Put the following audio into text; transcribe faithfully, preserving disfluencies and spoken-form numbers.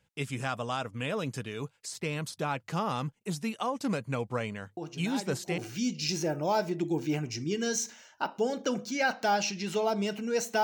If you have a lot of mailing to do, Stamps dot com is the ultimate no-brainer. Use the stamp. covid dezenove do governo de Minas apontam que a taxa de isolamento no estado